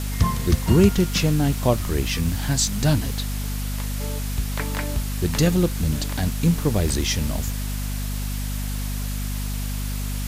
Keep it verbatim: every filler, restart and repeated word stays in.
The Greater Chennai Corporation has done it. The development and improvisation of